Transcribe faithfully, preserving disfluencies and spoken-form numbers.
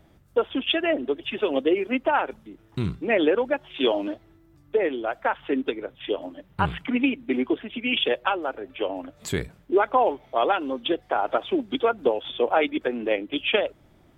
sta succedendo che ci sono dei ritardi mm. nell'erogazione della cassa integrazione, mm. ascrivibili, così si dice, alla regione. Sì. La colpa l'hanno gettata subito addosso ai dipendenti, cioè